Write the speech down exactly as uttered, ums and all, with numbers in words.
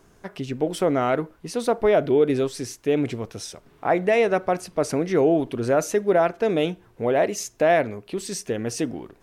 ataques de Bolsonaro e seus apoiadores ao sistema de votação. A ideia da participação de outros é assegurar também um olhar externo que o sistema é seguro.